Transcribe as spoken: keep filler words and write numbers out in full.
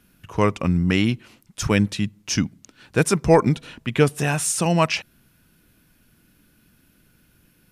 recorded on May twenty-second. That's important because there's so much